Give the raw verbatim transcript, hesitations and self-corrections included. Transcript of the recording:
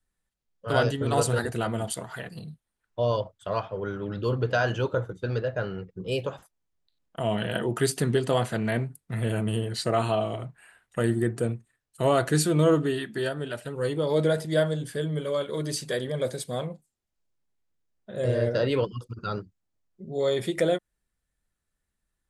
طبعا يعني دي من الفيلم ده اعظم الحاجات بجد. اللي عملها بصراحه يعني. اه بصراحه، وال- والدور بتاع الجوكر في الفيلم ده كان كان ايه تحفه. اه يعني وكريستيان بيل طبعا فنان يعني الصراحه رهيب جدا. هو كريستوفر نولان بي بيعمل افلام رهيبه. هو دلوقتي بيعمل فيلم اللي هو الاوديسي تقريبا لو تسمع عنه. آه آه تقريبا، غصب عنه. وفي كلام